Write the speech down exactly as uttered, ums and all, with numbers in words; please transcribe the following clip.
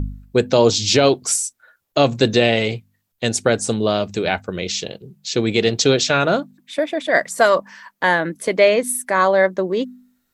with those jokes of the day and spread some love through affirmation. Should we get into it, Shauna? Sure, sure, sure. So um, today's Scholar of the Week